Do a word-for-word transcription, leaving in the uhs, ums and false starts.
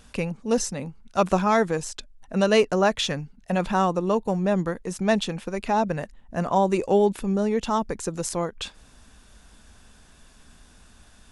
listening, of the harvest and the late election, and of how the local member is mentioned for the cabinet, and all the old familiar topics of the sort.